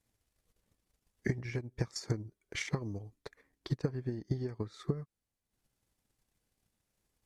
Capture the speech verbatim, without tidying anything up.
Une jeune personne charmante qui est arrivée hier au soir.